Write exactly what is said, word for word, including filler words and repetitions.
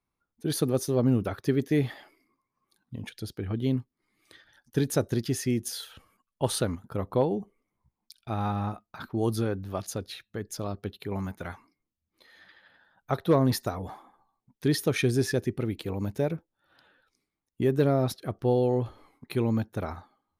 tristodvadsaťdva minút aktivity, niečo cez päť hodín, tridsaťtri tisíc osem krokov a, a chôdze dvadsaťpäť celá päť kilometra. Aktuálny stav tristošesťdesiaty prvý kilometer, jedenásť celá päť kilometra